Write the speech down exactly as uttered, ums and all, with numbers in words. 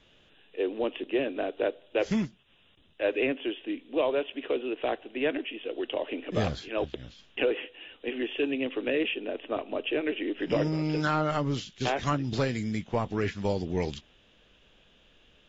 And once again, that that that hmm. that answers the well. That's because of the fact of the energies that we're talking about. Yes, you know, yes. you know, if you're sending information, that's not much energy. If you're talking mm, about, no, I was just contemplating the cooperation of all the world's